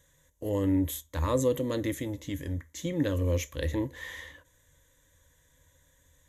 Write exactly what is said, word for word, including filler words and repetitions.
Und da sollte man definitiv im Team darüber sprechen,